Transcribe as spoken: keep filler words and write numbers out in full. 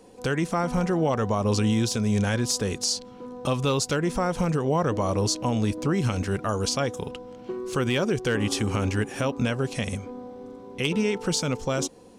thirty-five hundred water bottles are used in the United States. Of those thirty-five hundred water bottles, only three hundred are recycled. For the other thirty-two hundred, help never came. eighty-eight percent of plastic